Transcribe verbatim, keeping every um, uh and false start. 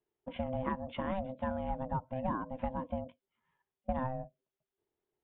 which really hasn't changed. It's only ever got bigger because I think, you know,